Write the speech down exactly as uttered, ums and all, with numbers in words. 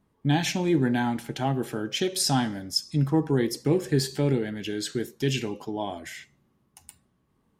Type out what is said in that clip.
Nationally renowned photographer Chip Simons incorporates both his photo images with digital collage.